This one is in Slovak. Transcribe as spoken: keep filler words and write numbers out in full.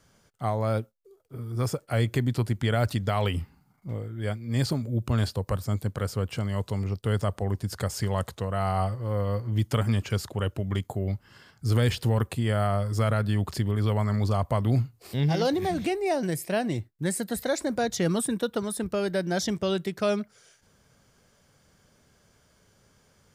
ale zase aj keby to tí Piráti dali, ja nie som úplne sto percent presvedčený o tom, že to je tá politická sila, ktorá vytrhne Českú republiku z vé štyri a zaradí ju k civilizovanému západu. Mm-hmm. Ale oni majú geniálne strany. Mne sa to strašne páči. Ja musím toto musím povedať našim politikom.